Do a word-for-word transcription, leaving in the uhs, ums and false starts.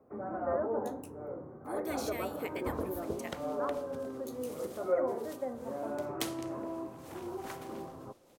Motar shayi haɗe da murfinta.